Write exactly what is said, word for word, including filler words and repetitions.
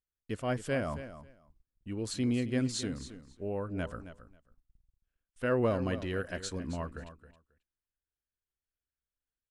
If I fail, you will see me again soon, or never. Farewell, my dear, excellent Margaret.